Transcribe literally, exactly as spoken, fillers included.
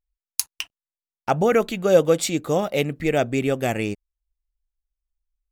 aboro kigoyo gochiko en piero abiriyo gariyo.